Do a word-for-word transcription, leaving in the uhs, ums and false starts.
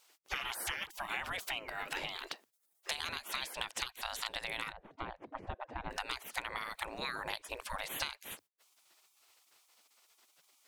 That is set for every finger of the hand. The annexation of Texas into the United States precipitated the Mexican-American War in eighteen forty-six.